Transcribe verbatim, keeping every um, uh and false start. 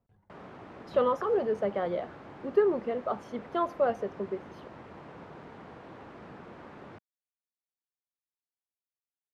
Sur l'ensemble de sa carrière, Ute Mückel participe quinze fois à cette compétition.